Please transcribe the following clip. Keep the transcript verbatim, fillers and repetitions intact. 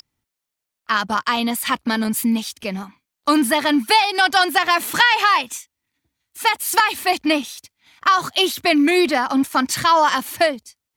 Aber eines hat man uns nicht genommen. Unseren Willen und unsere Freiheit! Verzweifelt nicht! Auch ich bin müde und von Trauer erfüllt.